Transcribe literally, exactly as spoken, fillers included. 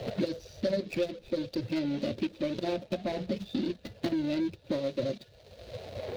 was so dreadful to him that he forgot about the heat and went forward.